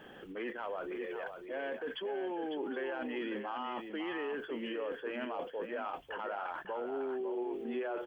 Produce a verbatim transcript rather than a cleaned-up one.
မေးထားပါသေးတယ်ဗျအဲတချို့လေယာဉ်မြေတွေမှာပေးတယ်ဆိုပြီးတော့စရင်မှာပေါ်ပြထားတာဘုံမြေယာ